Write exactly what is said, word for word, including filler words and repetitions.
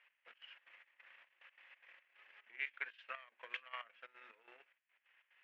हे Krishna करुणा Sindhu